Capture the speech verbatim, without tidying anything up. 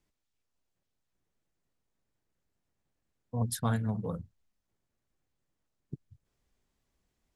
ও ছয় নম্বর।